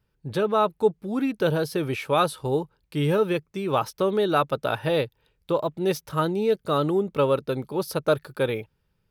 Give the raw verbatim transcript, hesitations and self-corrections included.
जब आपको पूरी तरह से विश्वास हो कि यह व्यक्ति वास्तव में लापता है, तो अपने स्थानीय कानून प्रवर्तन को सतर्क करें।